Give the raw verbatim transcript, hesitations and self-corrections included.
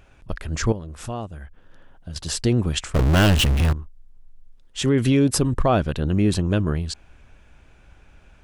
a controlling father, as distinguished from managing him. She reviewed some private and amusing memories.